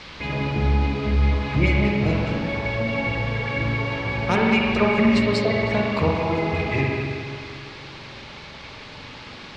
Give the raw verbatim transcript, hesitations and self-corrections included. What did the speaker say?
All'improvviso senza accorgere